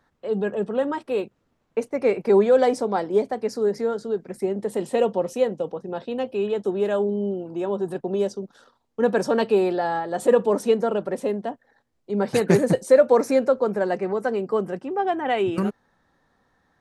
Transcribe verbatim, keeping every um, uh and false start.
El, el problema es que este que, que huyó la hizo mal, y esta que su deseo su presidente es el cero por ciento. Pues imagina que ella tuviera un, digamos, entre comillas, un, una persona que la, la cero por ciento representa. Imagínate, ese cero por ciento contra la que votan en contra. ¿Quién va a ganar ahí, no?